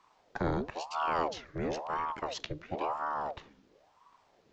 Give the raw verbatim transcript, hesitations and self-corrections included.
Как сделать межбанковский перевод?